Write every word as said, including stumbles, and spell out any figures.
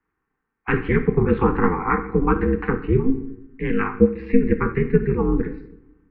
Al tiempo comenzó a trabajar como administrativo en la Oficina de Patentes de Londres.